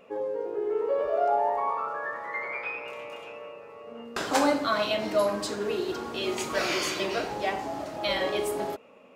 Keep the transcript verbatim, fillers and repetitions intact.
The poem I am going to read is from this paper, yeah, and it's the